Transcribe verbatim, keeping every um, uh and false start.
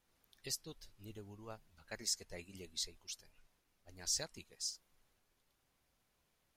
Ez dut nire burua bakarrizketa egile gisa ikusten, baina zergatik ez?